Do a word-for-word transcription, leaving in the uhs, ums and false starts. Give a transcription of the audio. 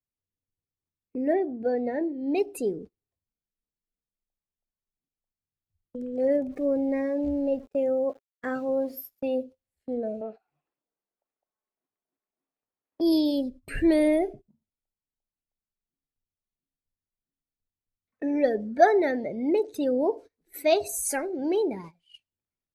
Le bonhomme météo. Le bonhomme météo arrose ses fleurs. Il pleut. Le bonhomme météo fait son ménage.